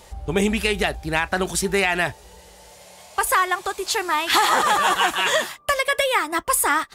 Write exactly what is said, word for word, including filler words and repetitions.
Tumahimik kayo dyan. Tinatanong ko si Diana. Pasa lang to, Teacher Mike. Talaga, Diana, pasa?